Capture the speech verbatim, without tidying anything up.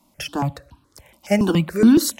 Hendrik Wüst